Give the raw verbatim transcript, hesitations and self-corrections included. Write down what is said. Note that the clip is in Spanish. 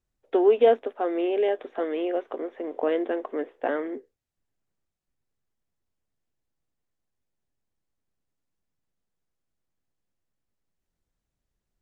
tuyas, tu familia, tus amigos, cómo se encuentran, cómo están.